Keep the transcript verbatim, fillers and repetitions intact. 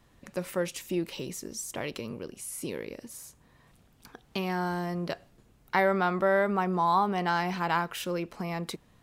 The first few cases started getting really serious. And I remember my mom and I had actually planned to